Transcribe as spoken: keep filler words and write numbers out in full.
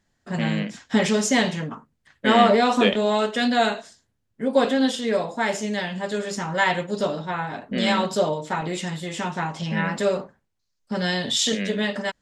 可能嗯很受限制嘛。然后也嗯，有很对，多真的，如果真的是有坏心的人，他就是想赖着不走的话，你也要嗯走法律程序上法庭啊，嗯就可能是这嗯。边可能。